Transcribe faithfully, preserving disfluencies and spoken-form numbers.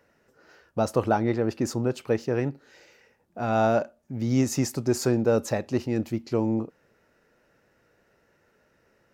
Warst auch lange, glaube ich, Gesundheitssprecherin. Äh, wie siehst du das so in der zeitlichen Entwicklung?